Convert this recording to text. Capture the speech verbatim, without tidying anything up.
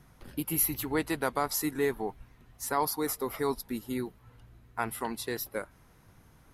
It is situated above sea level, south-west of Helsby Hill and from Chester.